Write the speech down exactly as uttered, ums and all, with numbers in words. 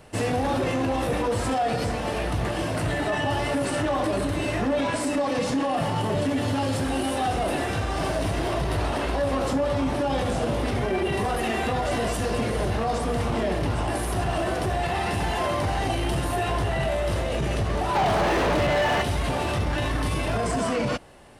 C'est wonderful, wonderful sight. The Bank of Scotland Great Scottish Run for two thousand eleven. Over twenty thousand people running across the city across the weekend. This is a